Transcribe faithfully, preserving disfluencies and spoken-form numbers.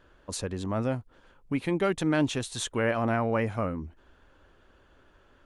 said his mother. "We can go to Manchester Square on our way home."